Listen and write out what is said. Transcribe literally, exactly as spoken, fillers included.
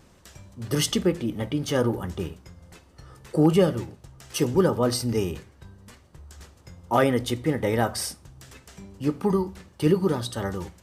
దృష్టి పెట్టి నటించారు అంటే కూజాలు చెంబులవ్వాల్సిందే. ఆయన చెప్పిన డైలాగ్స్ ఇప్పుడు తెలుగు రాష్ట్రాలలో